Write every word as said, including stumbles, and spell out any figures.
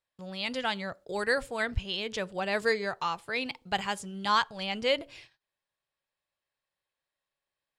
landed on your order form page of whatever you're offering, but has not landed